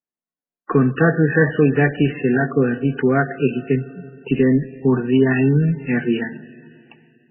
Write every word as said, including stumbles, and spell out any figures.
Kontatu ezazu idaki zelako errituak egiten ziren Urdiain herrian.